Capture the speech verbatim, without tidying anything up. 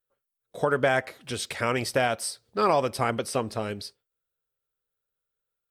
quarterback just counting stats. Not all the time, but sometimes.